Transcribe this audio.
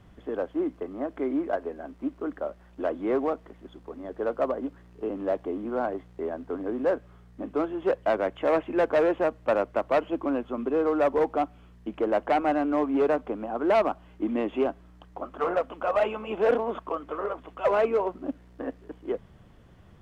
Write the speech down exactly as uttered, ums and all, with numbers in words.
Eso era así, tenía que ir adelantito el la yegua, que se suponía que era caballo, en la que iba este Antonio Aguilar. Entonces se agachaba así la cabeza para taparse con el sombrero la boca y que la cámara no viera que me hablaba. Y me decía, controla tu caballo, mi Ferrus, controla tu caballo, me decía.